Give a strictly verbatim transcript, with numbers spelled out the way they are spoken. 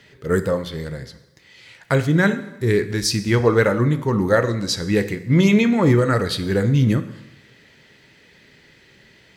Pero ahorita vamos a llegar a eso. Al final eh, decidió volver al único lugar donde sabía que mínimo iban a recibir al niño.